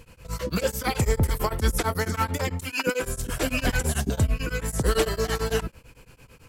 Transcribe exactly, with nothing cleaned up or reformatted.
Mister A K forty-seven on the case. Yes, yes.